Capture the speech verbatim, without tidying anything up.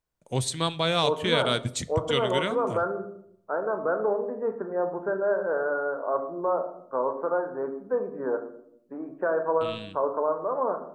Osimhen bayağı atıyor Osimhen, herhalde. Çıktıkça onu Osimhen, görüyorum Osimhen da. ben aynen ben de onu diyecektim ya bu sene e, aslında Galatasaray zevkli de gidiyor. Bir iki ay falan Hmm. çalkalandı ama